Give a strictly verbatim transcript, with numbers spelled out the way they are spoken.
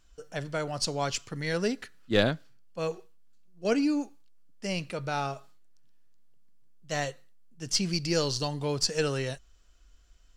everybody wants to watch Premier League. Yeah. But what do you think about that the T V deals don't go to Italy?